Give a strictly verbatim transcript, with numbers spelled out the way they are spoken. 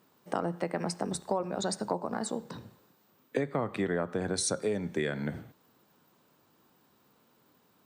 että olet tekemässä tämmöistä kolmiosaista kokonaisuutta? Ekaa kirjaa tehdessä en tiennyt.